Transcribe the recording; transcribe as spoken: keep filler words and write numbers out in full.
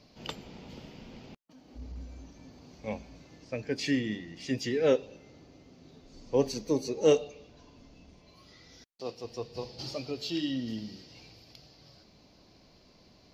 哦，上课去，星期二，猴子肚子饿，走走走走，上课去。